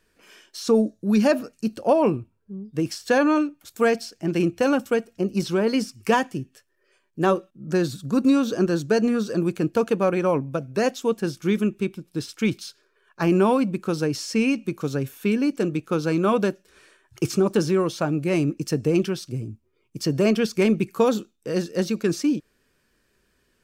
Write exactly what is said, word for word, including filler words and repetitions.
So we have it all, mm. the external threats and the internal threat, and Israelis got it. Now, there's good news and there's bad news, and we can talk about it all, but that's what has driven people to the streets. I know it because I see it, because I feel it, and because I know that it's not a zero-sum game, it's a dangerous game. It's a dangerous game because, as, as you can see,